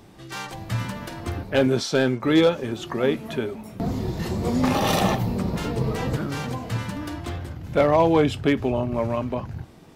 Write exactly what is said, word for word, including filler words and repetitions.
And the sangria is great too. There are always people on La Rumba.